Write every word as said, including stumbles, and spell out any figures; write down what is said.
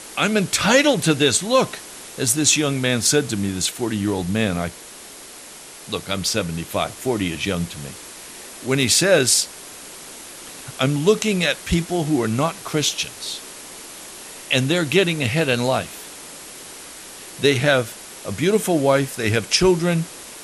I'm entitled to this. Look, as this young man said to me, this forty-year-old man, I, look, I'm seventy-five. forty is young to me. When he says, I'm looking at people who are not Christians, and they're getting ahead in life. They have a beautiful wife. They have children.